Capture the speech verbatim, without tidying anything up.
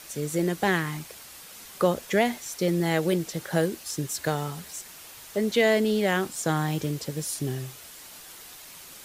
'tis in a bag, got dressed in their winter coats and scarves, and journeyed outside into the snow.